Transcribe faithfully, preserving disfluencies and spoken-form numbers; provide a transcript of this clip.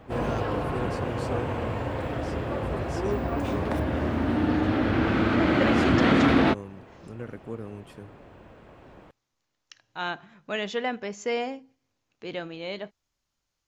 No, no le recuerdo mucho. Ah, bueno, yo la empecé, pero miré los